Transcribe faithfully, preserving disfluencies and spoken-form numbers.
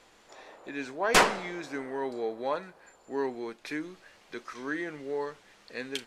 It is widely used in World War One, World War Two, the Korean War, and the